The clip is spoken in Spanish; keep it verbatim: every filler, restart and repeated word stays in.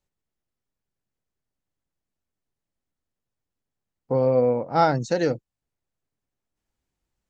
Oh, ah, ¿en serio?